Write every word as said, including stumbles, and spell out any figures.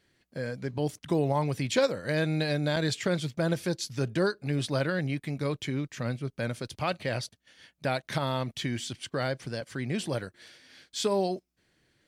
Uh, they both go along with each other, and and that is Trends with Benefits, the Dirt newsletter, and you can go to trends with benefits podcast dot com to subscribe for that free newsletter. So